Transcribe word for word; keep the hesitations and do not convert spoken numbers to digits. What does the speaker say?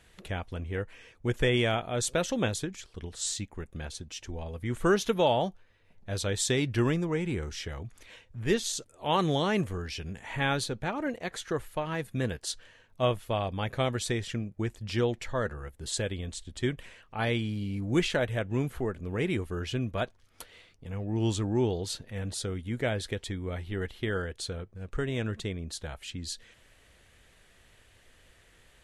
Kaplan here with a, uh, a special message, a little secret message to all of you. First of all, as I say during the radio show, this online version has about an extra five minutes of uh, my conversation with Jill Tarter of the SETI Institute. I wish I'd had room for it in the radio version, but you know, rules are rules, and so you guys get to uh, hear it here. It's uh, pretty entertaining stuff. She's